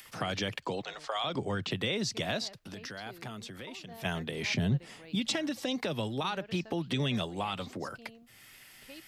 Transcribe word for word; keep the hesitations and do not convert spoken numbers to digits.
Project Golden Frog, or today's guest, the Giraffe Conservation Foundation, you tend to think of a lot of people doing a lot of work.